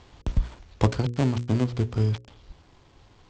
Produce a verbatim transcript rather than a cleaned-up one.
покажи машину в дпс